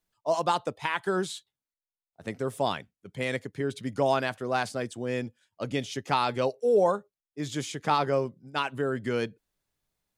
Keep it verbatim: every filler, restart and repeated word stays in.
uh, about the Packers, I think they're fine. The panic appears to be gone after last night's win against Chicago, or is just Chicago not very good